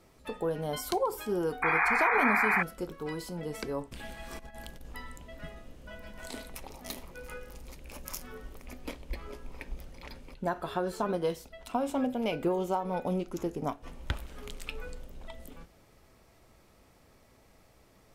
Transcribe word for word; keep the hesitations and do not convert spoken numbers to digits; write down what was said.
とこれねソース、これチャジャン麺のソースにつけると美味しいんですよ。中春雨です。春雨とね餃子のお肉的な。